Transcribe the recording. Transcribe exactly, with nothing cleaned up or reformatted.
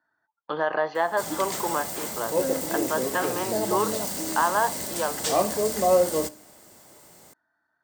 Les rajades són comestibles, especialment surts, ales i el fetge.